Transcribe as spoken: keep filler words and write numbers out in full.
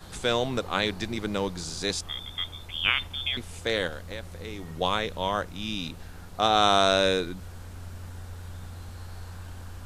film that I didn't even know existed. Fair, F A Y R E. Uh,